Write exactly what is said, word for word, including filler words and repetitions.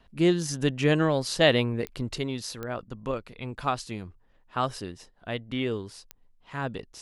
gives the general setting that continues throughout the book in costume, houses, ideals, habits,